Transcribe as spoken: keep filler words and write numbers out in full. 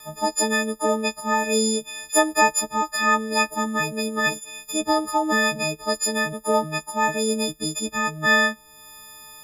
สัมผัสสมานุกรมเมธารีจำกัดเฉพาะคำและความหมายใหม่ๆที่เพิ่มเข้ามาในพจนานุกรมเมธารีในปีที่ผ่านมา